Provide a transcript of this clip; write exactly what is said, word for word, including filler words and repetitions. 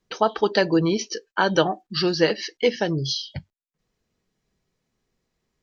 Trois protagonistes, Adam, Joseph et Fanny.